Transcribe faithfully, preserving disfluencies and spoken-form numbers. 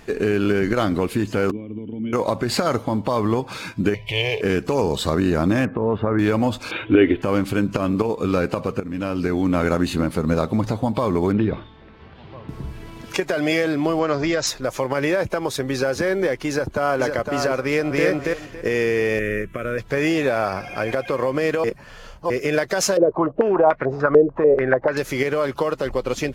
El gran golfista Eduardo Romero, a pesar, Juan Pablo, de que eh, todos sabían, eh, todos sabíamos de que estaba enfrentando la etapa terminal de una gravísima enfermedad. ¿Cómo está, Juan Pablo? Buen día. ¿Qué tal, Miguel? Muy buenos días. La formalidad, estamos en Villa Allende, aquí ya está la ya capilla está ardiente eh, para despedir a, al Gato Romero. Eh, en la Casa de la Cultura, precisamente en la calle Figueroa Alcorta, el cuatrocientos